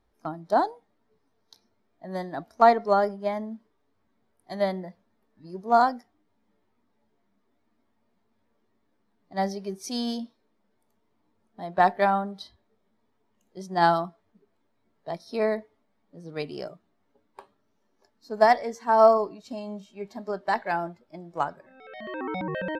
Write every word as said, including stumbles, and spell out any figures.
gone done. And then apply to blog again. And then view blog. And as you can see, my background is now back here is the radio. So that is how you change your template background in Blogger.